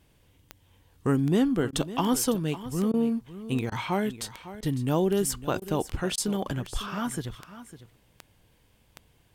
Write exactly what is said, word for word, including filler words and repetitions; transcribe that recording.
Remember to also make room in your heart to notice what felt personal in a positive way.